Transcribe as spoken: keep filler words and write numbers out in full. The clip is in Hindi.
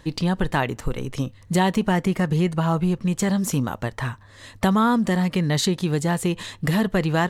बेटियां प्रताड़ित हो रही थीं। जाति पाति का भेदभाव भी अपनी चरम सीमा पर था। तमाम तरह के नशे की वजह से घर परिवार